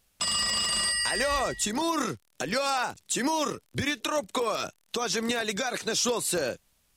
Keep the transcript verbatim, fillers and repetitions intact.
Алло, Тимур! Алло, Тимур, бери трубку! Тоже мне олигарх нашелся!